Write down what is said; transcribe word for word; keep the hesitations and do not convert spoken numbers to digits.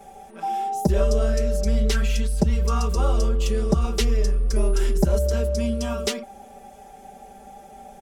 Сделай из меня счастливого человека, заставь меня